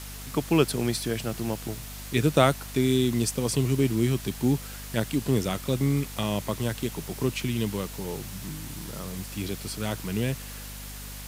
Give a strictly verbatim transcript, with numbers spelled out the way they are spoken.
kopule, co umísťuješ na tu mapu. Je to tak, ty města vlastně můžou být dvojího typu, nějaký úplně základní a pak nějaký jako pokročilý, nebo jako, já nevím, v té hře to se tak jmenuje.